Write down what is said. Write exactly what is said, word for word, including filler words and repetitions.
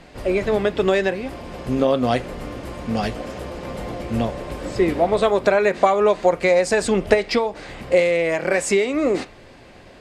¿En este momento no hay energía? No, no hay. No hay. No. Sí, vamos a mostrarles, Pablo, porque ese es un techo eh, recién